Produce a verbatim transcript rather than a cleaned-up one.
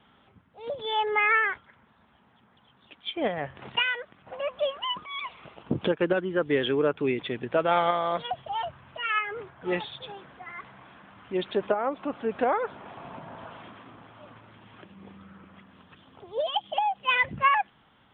Idzie, ma. Gdzie? Tam. Czekaj, Daddy zabierze, uratuje ciebie. Tada! Jeszcze tam. Jeszcze, jeszcze tam z kocyka?